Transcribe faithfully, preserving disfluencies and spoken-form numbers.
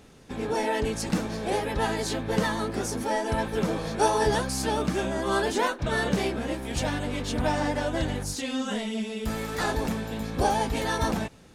Anywhere I need to go, everybody should belong, cause I'm further up the road. Oh, it looks so good, wanna drop my name, but if you're trying to get your ride, oh, then it's too late. I'm working, working on my way.